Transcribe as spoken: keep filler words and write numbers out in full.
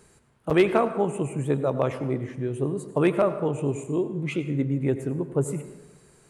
Amerikan konsolosluğu üzerinden başvurmayı düşünüyorsanız, Amerikan konsolosluğu bu şekilde bir yatırımı pasif